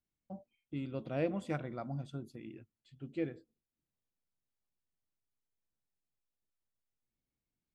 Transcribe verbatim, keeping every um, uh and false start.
y lo traemos y arreglamos eso enseguida, si tú quieres.